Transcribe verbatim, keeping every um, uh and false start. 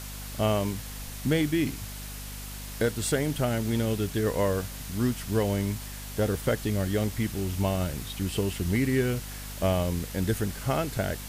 Um, maybe. At the same time, we know that there are roots growing that are affecting our young people's minds through social media um, and different contact